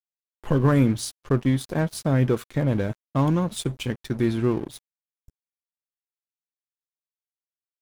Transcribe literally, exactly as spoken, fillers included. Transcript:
Programs produced outside of Canada are not subject to these rules.